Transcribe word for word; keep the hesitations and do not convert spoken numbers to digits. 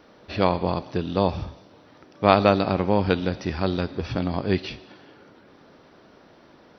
یا ابا عبدالله و علی الارواح التي حلت بفنائک